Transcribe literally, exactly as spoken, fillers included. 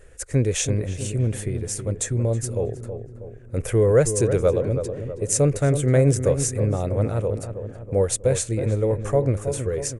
Its condition in a human fetus when two months old, and through arrested development, it sometimes remains thus in man when adult, more especially in the lower Prognathes race,